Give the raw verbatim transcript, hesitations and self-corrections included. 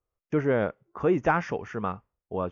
就是可以加手势吗？我